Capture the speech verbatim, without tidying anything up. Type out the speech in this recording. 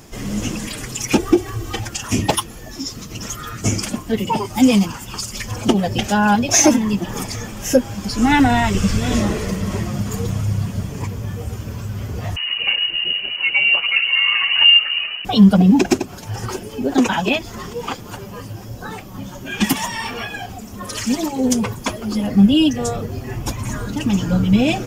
Aduh, nanti nanti. Bulat ika, hindi ka naman dito. Dito si mama, dito si mama. Ay, yung kamay mo. Igot ang pagis. Oo, sarap maligo. Sarap maligo, bebe.